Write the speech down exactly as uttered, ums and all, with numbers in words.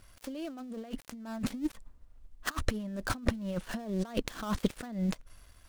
to lay among the lakes and mountains, happy in the company of her light-hearted friend,